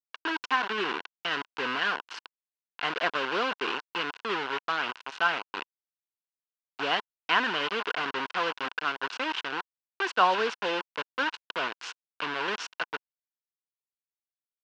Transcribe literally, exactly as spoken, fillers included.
taboo and denounced, and ever will be in true refined society. Yet, animated and intelligent conversation must always hold the first place in the list of the